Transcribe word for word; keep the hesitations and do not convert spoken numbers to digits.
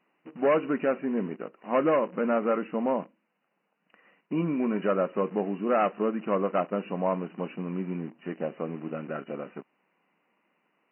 باج به کسی نمیداد. حالا به نظر شما این گونه جلسات با حضور افرادی که حالا قطعا شما هم اسمشون رو میدونید چه کسانی بودن در جلسه،